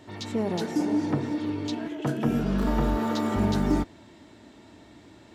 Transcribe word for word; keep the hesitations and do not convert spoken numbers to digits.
Ще раз.